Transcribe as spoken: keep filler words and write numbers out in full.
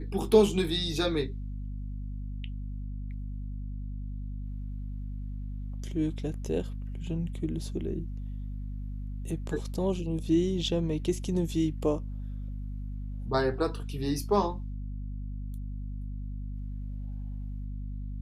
Pourtant, je ne vieillis jamais. Plus vieux que la terre, plus jeune que le soleil. Et pourtant, je ne vieillis jamais. Qu'est-ce qui ne vieillit pas? Bah, il y a plein de trucs qui vieillissent pas, hein.